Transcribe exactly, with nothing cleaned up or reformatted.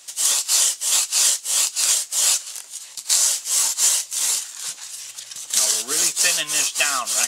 Now we're really thinning this down, right?